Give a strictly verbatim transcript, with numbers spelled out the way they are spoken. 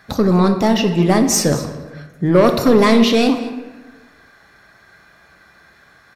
le montage du lanceur, l'autre l'engin